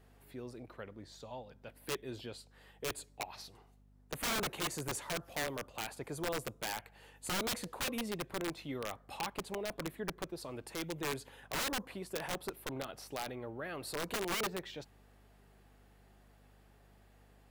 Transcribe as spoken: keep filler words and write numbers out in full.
feels incredibly solid. That fit is just, it's awesome. The front of the case is this hard polymer plastic as well as the back, so that makes it quite easy to put into your uh, pockets and whatnot, but if you're to put this on the table, there's a rubber piece that helps it from not sliding around. So again, Lunatics just